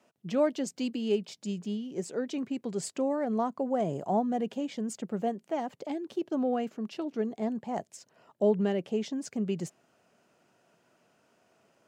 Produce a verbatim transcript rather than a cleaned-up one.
Georgia's D B H D D is urging people to store and lock away all medications to prevent theft and keep them away from children and pets. Old medications can be dis-